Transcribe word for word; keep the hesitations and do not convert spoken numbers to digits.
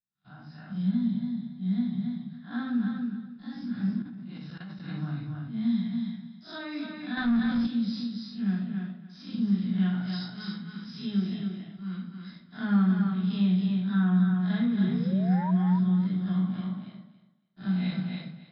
myself. Yeah, yeah, yeah. Um, that's nice. Yeah, so that's the way. Yeah. So, um, as he's, you know, singing about Celia, um, again, um, they were listening very mindful of their dog. Okay.